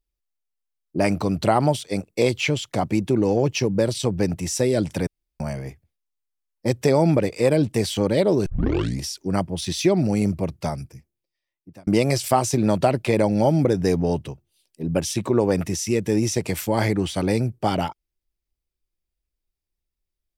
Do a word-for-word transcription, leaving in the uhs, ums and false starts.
La encontramos en Hechos capítulo ocho, versos veintiséis al treinta y nueve. Este hombre era el tesorero de su país, una posición muy importante. Y también es fácil notar que era un hombre devoto. El versículo veintisiete dice que fue a Jerusalén para